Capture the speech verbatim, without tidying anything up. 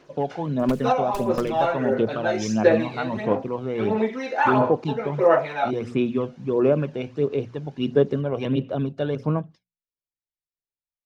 poco, y nuevamente nos pueda como boleta como que para llenarnos a nosotros de, de un poquito y decir, yo, yo le voy a meter este, este poquito de tecnología a mi, a mi teléfono